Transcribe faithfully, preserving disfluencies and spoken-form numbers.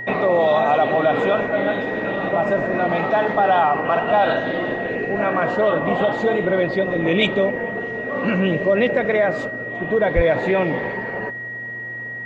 A la población va a ser fundamental para marcar una mayor disuasión y prevención del delito. Con esta creación, futura creación